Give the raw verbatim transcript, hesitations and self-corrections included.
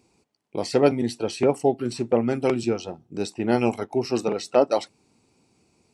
La seva administració fou principalment religiosa, destinant els recursos de l'estat als càrrecs.